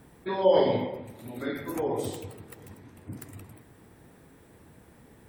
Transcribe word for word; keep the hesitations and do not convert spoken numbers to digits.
Momento dos.